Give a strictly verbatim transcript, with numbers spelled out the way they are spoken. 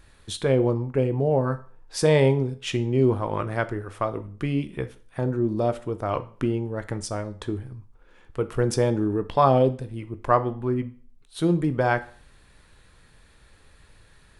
Stay one day more, saying that she knew how unhappy her father would be if Andrew left without being reconciled to him. But Prince Andrew replied that he would probably soon be back